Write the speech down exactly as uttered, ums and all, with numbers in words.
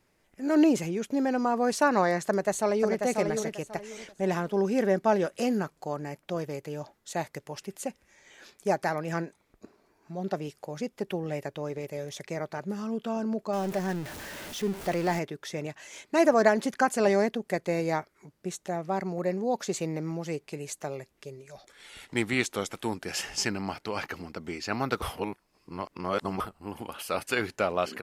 No niin, se just nimenomaan voi sanoa, ja sitä mä tässä olen juuri tekemässäkin, että meillähän on tullut hirveän paljon ennakkoon näitä toiveita jo sähköpostitse. Ja täällä on ihan monta viikkoa sitten tulleita toiveita, joissa kerrotaan, että me halutaan mukaan tähän synttärilähetykseen. Ja näitä voidaan nyt sitten katsella jo etukäteen ja pistää varmuuden vuoksi sinne musiikkilistallekin jo. Niin viisitoista tuntia sinne mahtuu aika monta biisiä. Montako no, no, no, luvassa olet se yhtään laskenut?